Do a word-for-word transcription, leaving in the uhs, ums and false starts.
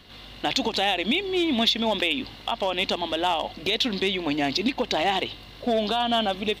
Na tuko tayari, mimi Mheshimiwa Mbeyu, hapa wanaita mama lao, Gertrude Mbeyu Mwenyanji, niko tayari kuungana na vile